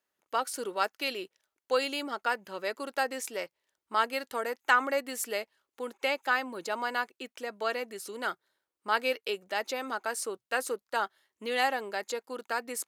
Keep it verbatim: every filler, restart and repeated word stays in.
पाक सुरवात केली पयलीं म्हाका धवे कुर्ता दिसले मागीर थोडे तांबडे दिसले पूण ते कांय म्हज्या मनाक इतले बरे दिसूना मागीर एकदाचें म्हाका सोदता सोदता निळ्या रंगाचे कुर्ता दिस